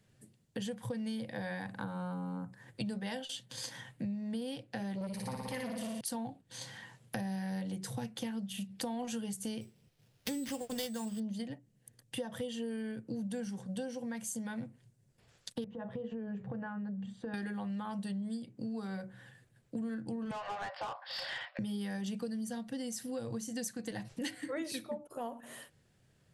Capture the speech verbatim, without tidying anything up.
je prenais euh, un, une auberge, mais euh, les trois quarts du temps, euh, les trois quarts du temps, je restais une journée dans une ville, puis après je ou deux jours, deux jours maximum, et puis après je, je prenais un autre bus euh, le lendemain de nuit ou euh, ou le, ou le lendemain matin. Mais euh, j'économisais un peu des sous euh, aussi de ce côté-là. Oui, je comprends.